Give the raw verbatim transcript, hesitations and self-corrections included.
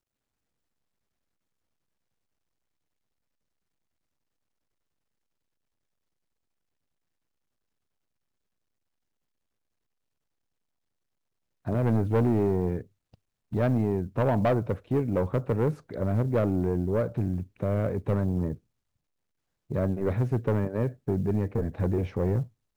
انا بالنسبه لي يعني طبعا بعد التفكير لو خدت الريسك انا هرجع للوقت اللي بتاع الثمانينات. يعني بحس الثمانينات الدنيا كانت هاديه شويه.